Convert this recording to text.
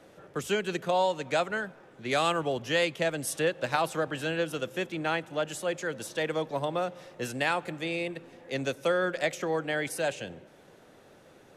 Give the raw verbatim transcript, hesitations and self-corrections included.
Pursuant to the call of the Governor, the Honorable J. Kevin Stitt, the House of Representatives of the fifty-ninth Legislature of the State of Oklahoma is now convened in the third extraordinary session.